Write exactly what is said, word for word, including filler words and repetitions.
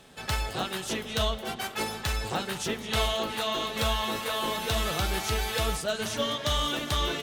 همه چیم یار همه چیم یار یار یار یار یار همه چیم یار سر شما